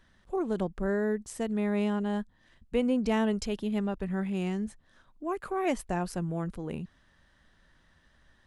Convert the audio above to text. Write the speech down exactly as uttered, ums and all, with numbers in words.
"Poor little bird," said Mariana, bending down and taking him up in her hands. "Why criest thou so mournfully?"